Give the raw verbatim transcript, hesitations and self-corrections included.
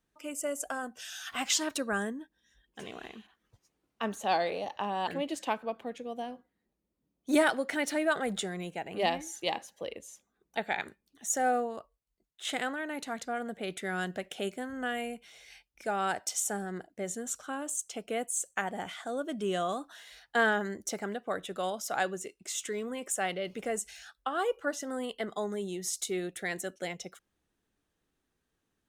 Okay, sis. Um, I actually have to run. Anyway. I'm sorry. Uh, can we just talk about Portugal, though? Yeah, well, can I tell you about my journey getting yes, here? Yes, yes, please. Okay, so Chandler and I talked about it on the Patreon, but Kagan and I got some business class tickets at a hell of a deal um, to come to Portugal. So I was extremely excited because I personally am only used to transatlantic